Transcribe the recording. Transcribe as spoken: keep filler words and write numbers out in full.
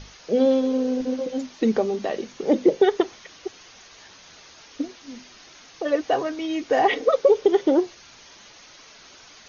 Mm, sin comentarios. Pero está bonita.